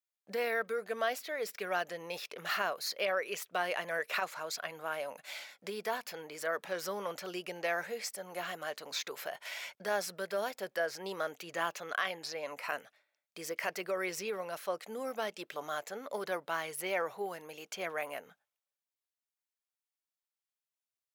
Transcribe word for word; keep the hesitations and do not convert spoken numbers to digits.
Der Bürgermeister ist gerade nicht im Haus. Er ist bei einer Kaufhauseinweihung. Die Daten dieser Person unterliegen der höchsten Geheimhaltungsstufe. Das bedeutet, dass niemand die Daten einsehen kann. Diese Kategorisierung erfolgt nur bei Diplomaten oder bei sehr hohen Militärrängen.